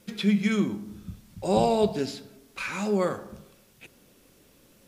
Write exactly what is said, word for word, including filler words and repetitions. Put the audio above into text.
to you all this power